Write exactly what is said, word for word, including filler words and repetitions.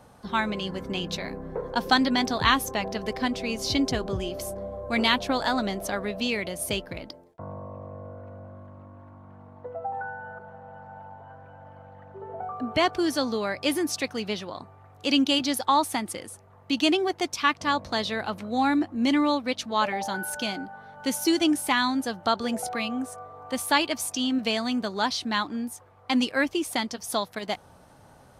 harmony with nature, a fundamental aspect of the country's Shinto beliefs, where natural elements are revered as sacred. Beppu's allure isn't strictly visual. It engages all senses, beginning with the tactile pleasure of warm, mineral-rich waters on skin, the soothing sounds of bubbling springs, the sight of steam veiling the lush mountains, and the earthy scent of sulfur that